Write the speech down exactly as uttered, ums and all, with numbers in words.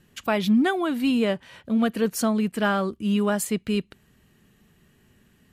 os quais não havia uma tradução literal e o A C P